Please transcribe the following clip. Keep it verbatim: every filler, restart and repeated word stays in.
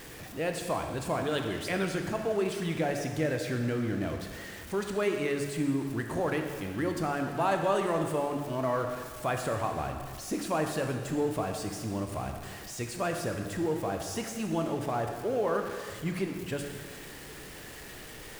That's fine. That's fine. We like weird stuff. And there's a couple ways for you guys to get us your Know Your Note. First way is to record it in real time, live while you're on the phone on our five-star hotline, six five seven, two oh five, six one oh five, six five seven, two oh five, six one oh five, or you can just